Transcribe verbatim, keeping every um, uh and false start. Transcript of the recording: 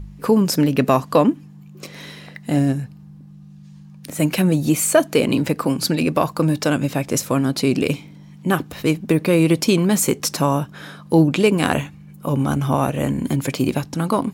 kon som ligger bakom. Eh, sen kan vi gissa att det är en infektion som ligger bakom utan att vi faktiskt får någon tydlig napp. Vi brukar ju rutinmässigt ta odlingar om man har en, en för tidig vattenavgång.